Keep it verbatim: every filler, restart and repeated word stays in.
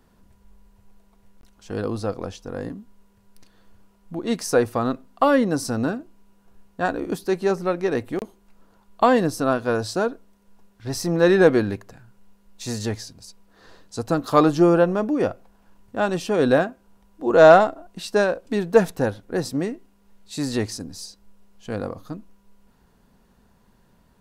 Şöyle uzaklaştırayım. Bu ilk sayfanın aynısını, yani üstteki yazılar gerek yok. Aynısını arkadaşlar resimleriyle birlikte çizeceksiniz. Zaten kalıcı öğrenme bu ya. Yani şöyle buraya işte bir defter resmi çizeceksiniz. Şöyle bakın.